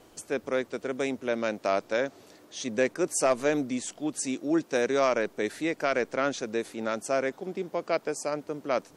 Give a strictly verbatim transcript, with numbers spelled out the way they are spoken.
Aceste proiecte trebuie implementate și decât să avem discuții ulterioare pe fiecare tranșă de finanțare, cum din păcate s-a întâmplat